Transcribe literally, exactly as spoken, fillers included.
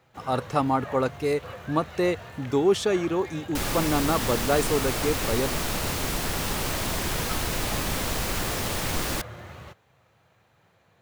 ಅರ್ಥ ಮಾಡ್ಕೊಳಕ್ಕೆ ಮತ್ತೆ ದೋಷ ಇರೋ ಈ ಉತ್ಪನ್ನನ ಬದ್ಲಾಯ್ಸೋದಕ್ಕೆ ಪ್ರಯತ್ನ